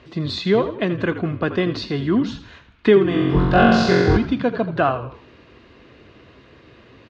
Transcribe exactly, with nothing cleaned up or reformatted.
distinció entre competència i ús té una importància política cabdal.